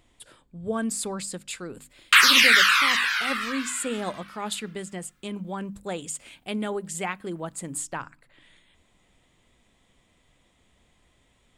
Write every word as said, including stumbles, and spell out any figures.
one source of truth. You're going to be able to track every sale across your business in one place and know exactly what's in stock.